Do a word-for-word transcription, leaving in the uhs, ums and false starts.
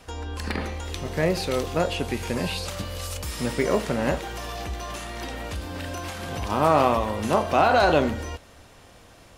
Okay, so that should be finished. And if we open it... Wow, not bad, Adam.